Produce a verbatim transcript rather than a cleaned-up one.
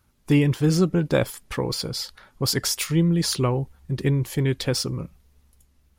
The invisible death process was extremely slow and infinitesimal.